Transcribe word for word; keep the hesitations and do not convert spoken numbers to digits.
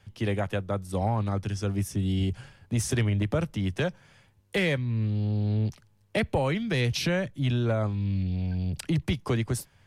chi legati a DAZN, altri servizi di, di streaming di partite. E, mm, e poi invece il, um, il picco di questo